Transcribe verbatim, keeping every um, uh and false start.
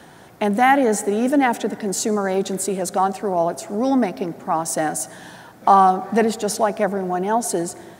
And that is that even after the consumer agency has gone through all its rulemaking process, uh, that is just like everyone else's,